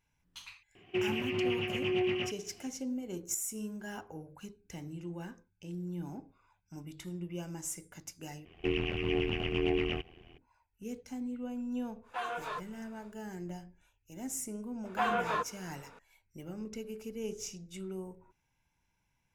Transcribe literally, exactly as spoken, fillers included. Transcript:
Amatooke kye kika ky'emmere ekisinga okwettanirwa ennyo mu bitundu by'amasekkati gayo. Yettanirwa nnyo naddala Abaganda era singa Omuganda akyala ne bamutegekera ekijjulo